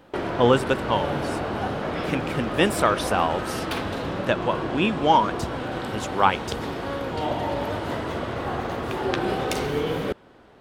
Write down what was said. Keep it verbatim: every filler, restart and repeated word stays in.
Elizabeth Holmes can convince ourselves that what we want is right.